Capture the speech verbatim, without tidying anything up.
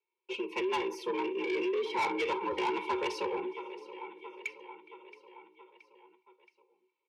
Fender-Instrumenten ähnlich, haben jedoch moderne Verbesserungen.